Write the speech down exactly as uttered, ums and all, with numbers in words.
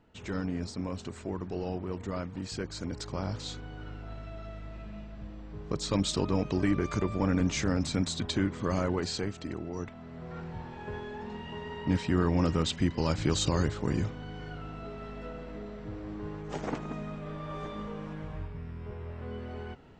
Journey is the most affordable all-wheel drive V six in its class. But some still don't believe it could have won an Insurance Institute for Highway Safety award. And if you are one of those people, I feel sorry for you.